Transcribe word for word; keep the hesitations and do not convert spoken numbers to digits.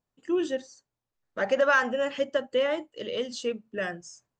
كلوجرز. بعد كده بقى عندنا الحتة بتاعت ال L shape plants.